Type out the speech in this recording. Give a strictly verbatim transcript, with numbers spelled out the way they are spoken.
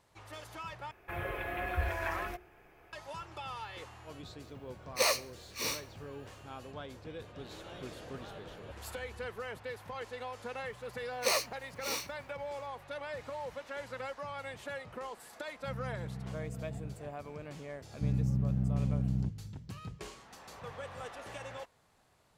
Obviously, he's a world-class horse. Straight through. Uh, the way he did it was was pretty special. State of Rest is fighting on tenaciously there, and he's going to fend them all off to make all for Jason O'Brien and Shane Cross. State of Rest. Very special to have a winner here. I mean, this is what it's all about. The Riddler just getting up.